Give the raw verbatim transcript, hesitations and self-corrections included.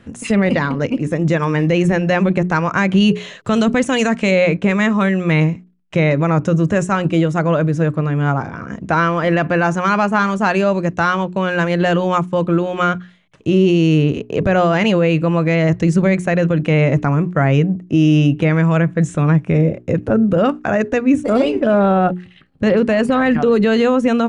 Simmer down, ladies and gentlemen. They and them, porque estamos aquí con dos personitas que, que mejor me... que, bueno, esto, ustedes saben que yo saco los episodios cuando a mí me da la gana. Estábamos, la, la semana pasada no salió porque estábamos con la mierda de Luma, fuck Luma. Y, y, pero, anyway, como que estoy súper excited porque estamos en Pride. Y qué mejores personas que estas dos para este episodio. Ustedes son el dúo. Yo llevo siendo